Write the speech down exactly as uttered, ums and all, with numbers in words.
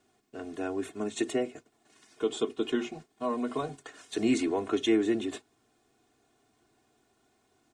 and uh, we've managed to take it. Good substitution, Aaron McLean? It's an easy one because Jay was injured.